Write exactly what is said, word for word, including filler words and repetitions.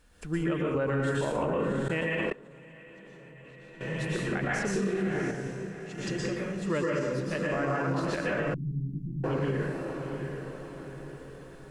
Three other letters followed, and Mister Maximilian should take up his residence at Vineland's Deck.